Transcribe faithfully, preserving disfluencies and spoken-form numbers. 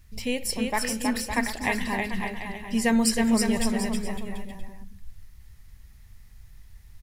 Stabilitäts- und Wachstumspakt einhalten. Dieser muss reformiert werden.